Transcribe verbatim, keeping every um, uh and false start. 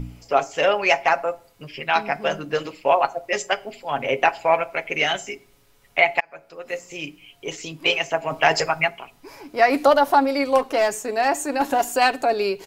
situação e acaba, no final, uhum. acabando dando fome. Essa criança está com fome, aí dá fome para a criança e aí acaba todo esse, esse empenho, essa vontade de amamentar. E aí toda a família enlouquece, né? Se não dá certo ali.